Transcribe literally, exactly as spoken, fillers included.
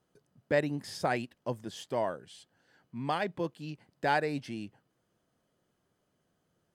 betting site of the stars. my bookie dot a g.